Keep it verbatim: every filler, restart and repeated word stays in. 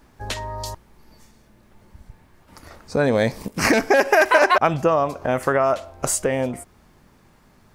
So anyway, I'm dumb and I forgot a stand.